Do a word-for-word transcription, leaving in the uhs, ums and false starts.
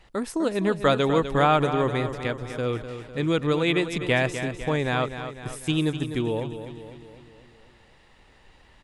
Ursula, Ursula and her brother, and her brother were proud of the romantic episode and would relate it to guests and point out the scene of the duel.